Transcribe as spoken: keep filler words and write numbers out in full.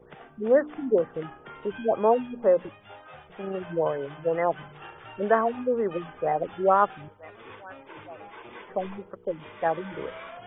This condition is what more purpose is warriors than ever, and the whole movie was that it the often trying to protect got into it.